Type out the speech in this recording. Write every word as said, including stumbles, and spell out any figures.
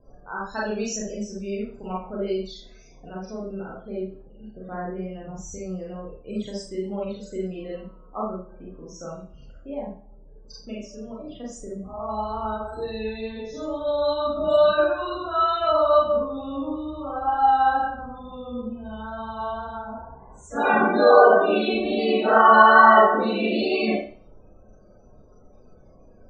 I had a recent interview for my college, and I told them that I played the violin and I sing, you know, interested, more interested in me than other people. So, yeah, makes it more interesting.